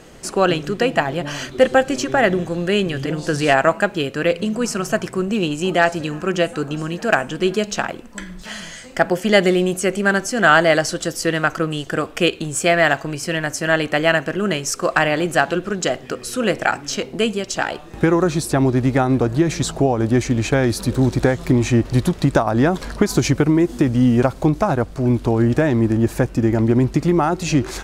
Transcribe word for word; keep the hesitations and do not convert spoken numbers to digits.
scuole in tutta Italia per partecipare ad un convegno tenutosi a Rocca Pietore in cui sono stati condivisi i dati di un progetto di monitoraggio dei ghiacciai. Capofila dell'iniziativa nazionale è l'associazione Macromicro che, insieme alla Commissione Nazionale Italiana per l'UNESCO, ha realizzato il progetto Sulle tracce dei ghiacciai. Per ora ci stiamo dedicando a dieci scuole, dieci licei, istituti tecnici di tutta Italia. Questo ci permette di raccontare appunto i temi degli effetti dei cambiamenti climatici